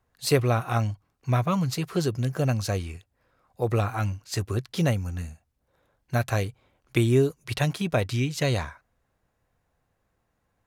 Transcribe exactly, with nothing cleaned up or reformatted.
जेब्ला आं माबा मोनसे फोजोबनो गोनां जायो, अब्ला आं जोबोद गिनाय मोनो, नाथाय बेयो बिथांखि बायदियै जाया।